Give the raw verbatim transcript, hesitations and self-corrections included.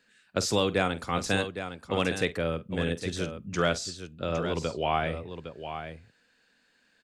a slowdown in content. Slow down in content. I want to take a minute to just address, to just address uh, a little bit why. Uh, a little bit why.